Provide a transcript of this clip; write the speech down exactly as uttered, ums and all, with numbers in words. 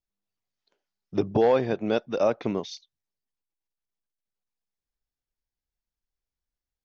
The boy had met the alchemist.